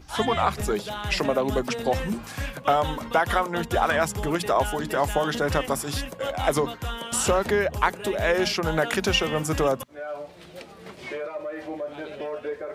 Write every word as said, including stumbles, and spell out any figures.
fünfundachtzig schon mal darüber gesprochen. Ähm, da kamen nämlich die allerersten Gerüchte auf, wo ich dir auch vorgestellt habe, dass ich, äh, also Circle aktuell schon in einer kritischeren Situation